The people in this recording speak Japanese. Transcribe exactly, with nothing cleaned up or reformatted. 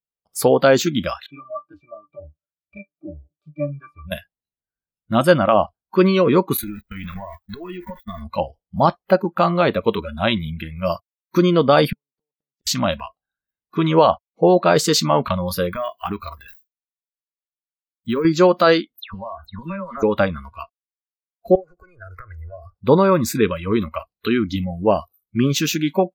相対主義が広まってしまうと結構危険ですよね。なぜなら、国を良くするというのはどういうことなのかを全く考えたことがない人間が国の代表にしてしまえば、国は崩壊してしまう可能性があるからです。良い状態とはどのような状態なのか、幸福になるためにはどのようにすれば良いのかという疑問は民主主義国家